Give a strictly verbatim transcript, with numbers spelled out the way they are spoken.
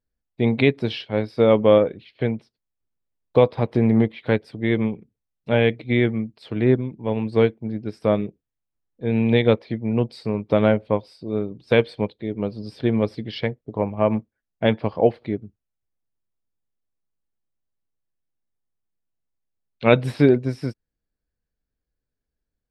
Denen geht es scheiße, aber ich finde, Gott hat denen die Möglichkeit zu geben, äh, gegeben, zu leben. Warum sollten die das dann im Negativen nutzen und dann einfach äh, Selbstmord geben, also das Leben, was sie geschenkt bekommen haben, einfach aufgeben? Ja, das, ist- das ist,